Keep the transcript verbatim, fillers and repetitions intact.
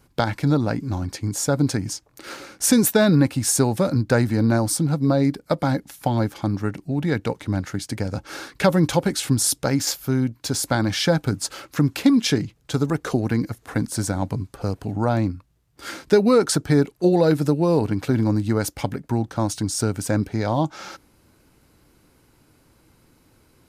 back in the late nineteen seventies. Since then, Nikki Silver and Davia Nelson have made about five hundred audio documentaries together, covering topics from space food to Spanish shepherds, from kimchi to the recording of Prince's album Purple Rain. Their works appeared all over the world, including on the U S public broadcasting service N P R,